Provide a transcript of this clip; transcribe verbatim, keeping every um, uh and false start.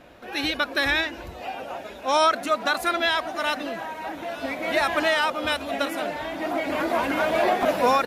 ही भक्त हैं और जो दर्शन मैं आपको करा दूं ये अपने आप में अद्भुत दर्शन और